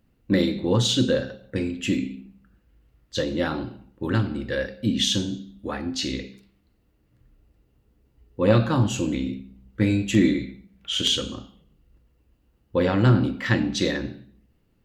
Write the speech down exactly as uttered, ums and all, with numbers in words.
美国式的悲剧，怎样不让你的一生完结？我要告诉你，悲剧是什么。我要让你看见，